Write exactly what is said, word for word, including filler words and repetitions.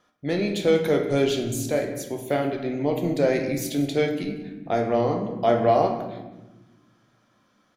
Many Turco-Persian states were founded in modern-day eastern Turkey, Iran, Iraq,